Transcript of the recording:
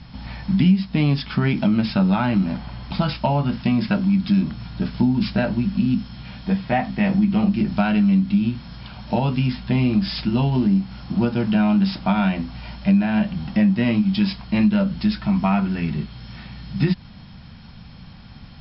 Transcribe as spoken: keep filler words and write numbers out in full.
These things create a misalignment, plus all the things that we do, the foods that we eat, the fact that we don't get vitamin D. All these things slowly wither down the spine, and that, and then you just end up discombobulated. This